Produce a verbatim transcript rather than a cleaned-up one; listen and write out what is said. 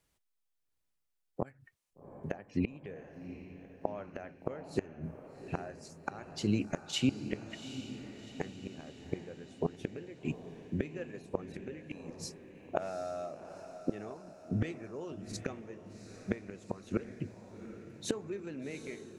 But that leader or that person has actually achieved it, and he has bigger responsibility, bigger responsibilities. Uh, you know, big roles come with big responsibility. So we will make it